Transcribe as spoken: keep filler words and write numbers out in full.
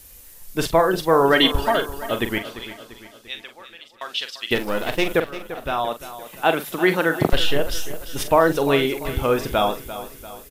The Spartans were already part of the Greek fleet, and there weren't many Spartan ships to begin with. I think there were about, out of three hundred plus ships, the Spartans only composed about